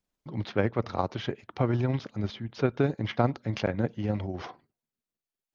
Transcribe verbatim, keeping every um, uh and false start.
Um zwei quadratische Eckpavillons an der Südseite entstand ein kleiner Ehrenhof.